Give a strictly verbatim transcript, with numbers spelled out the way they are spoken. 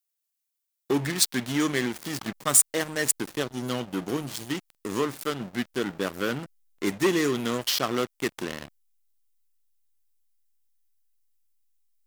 Auguste Guillaume est le fils du prince Ernest Ferdinand de Brunswick-Wolfenbüttel-Bevern et d'Éléonore Charlotte Kettler.